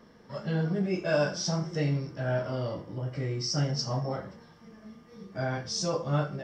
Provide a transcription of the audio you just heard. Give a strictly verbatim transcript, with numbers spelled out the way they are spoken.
Uh, maybe uh, something uh, uh, like a science homework. Uh, so uh,